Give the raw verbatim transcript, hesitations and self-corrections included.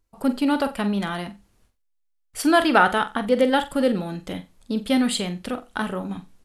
Ho continuato a camminare. Sono arrivata a Via dell'Arco del Monte, in pieno centro, a Roma.